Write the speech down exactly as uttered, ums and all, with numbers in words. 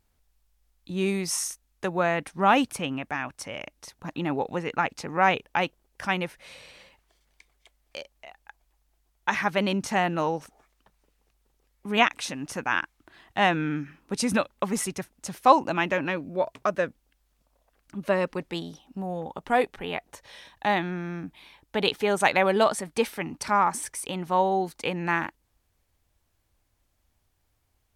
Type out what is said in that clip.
use the word writing about it. You know, what was it like to write? I kind of, I have an internal reaction to that, um, which is not obviously to, to fault them. I don't know what other verb would be more appropriate. Um, but it feels like there were lots of different tasks involved in that